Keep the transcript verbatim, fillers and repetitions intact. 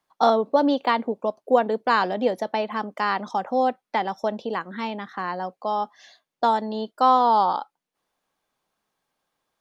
เอ่อ ว่ามีการถูกรบกวนหรือเปล่า แล้วเดี๋ยวจะไปทำการขอโทษแต่ละคนทีหลังให้นะคะ แล้วก็ตอนนี้ก็